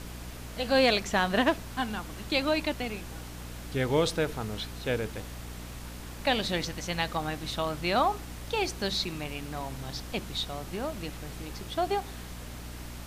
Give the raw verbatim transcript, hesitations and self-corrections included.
Εγώ η Αλεξάνδρα. Ανάποδα. Και εγώ η Κατερίνα. Και εγώ ο Στέφανος. Χαίρετε. Καλώς ορίσατε σε ένα ακόμα επεισόδιο. Και στο σημερινό μας επεισόδιο, διαφορετικό επεισόδιο,